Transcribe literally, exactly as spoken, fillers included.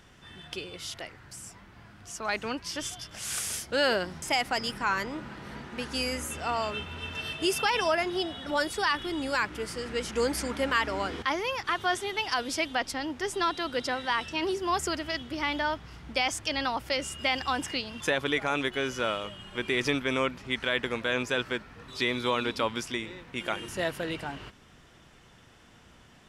gayish types. So I don't just... Ugh. Saif Ali Khan, because um, he's quite old and he wants to act with new actresses which don't suit him at all. I think, I personally think Abhishek Bachchan does not do a good job of acting, and he's more suited behind a desk in an office than on screen. Saif Ali Khan, because uh, with Agent Vinod, he tried to compare himself with James Bond, which obviously he can't. Saif Ali Khan.